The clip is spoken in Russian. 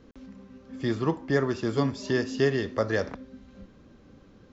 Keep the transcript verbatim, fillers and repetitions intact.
физрук первый сезон все серии подряд